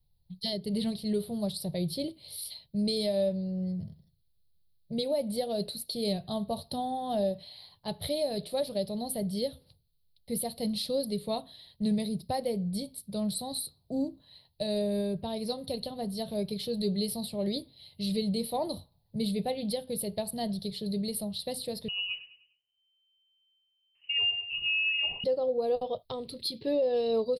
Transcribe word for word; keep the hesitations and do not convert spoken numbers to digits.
Il y a peut-être des gens qui le font, moi je trouve ça pas utile. Mais, euh, mais ouais, dire euh, tout ce qui est important. euh, Après, euh, tu vois, j'aurais tendance à dire que certaines choses, des fois, ne méritent pas d'être dites dans le sens où, euh, par exemple, quelqu'un va dire euh, quelque chose de blessant sur lui, je vais le défendre, mais je vais pas lui dire que cette personne a dit quelque chose de blessant. Je sais pas si tu vois ce que D'accord, ou alors un tout petit peu euh,